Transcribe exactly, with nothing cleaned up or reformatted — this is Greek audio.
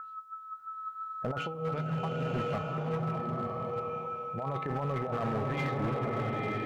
Ένα σώμα δεν είναι πάντα. Μόνο και μόνο για να μου δείχνει